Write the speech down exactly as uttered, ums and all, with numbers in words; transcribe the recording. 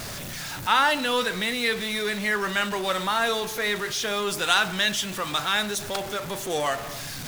I know that many of you in here remember one of my old favorite shows that I've mentioned from behind this pulpit before,